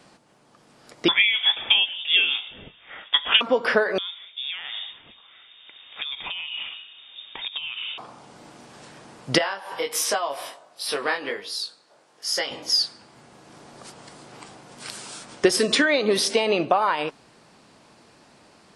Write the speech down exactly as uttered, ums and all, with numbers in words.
The temple curtain. Death itself surrenders the saints. The centurion who's standing by